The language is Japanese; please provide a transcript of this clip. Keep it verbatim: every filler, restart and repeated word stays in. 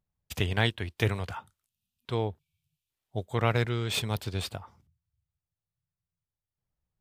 来ていないと言っているのだ、と怒られる始末でした。